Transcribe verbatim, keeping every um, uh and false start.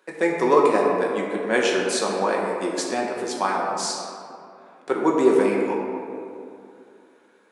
I think the look had it that you could measure in some way the extent of his violence, but it would be a vain hope.